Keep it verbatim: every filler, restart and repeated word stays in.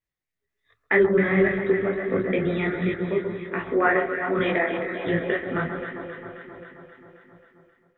Algunas de las tumbas contenían ricos ajuares funerarios y otras más.